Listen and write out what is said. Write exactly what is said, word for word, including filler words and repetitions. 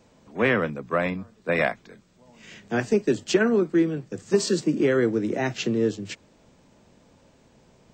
where in the brain they acted. And I think there's general agreement that this is the area where the action is. And